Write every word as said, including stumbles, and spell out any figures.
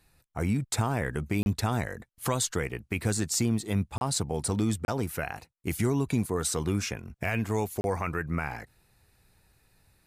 Are you tired of being tired, frustrated because it seems impossible to lose belly fat? If you're looking for a solution, Andro four hundred Max.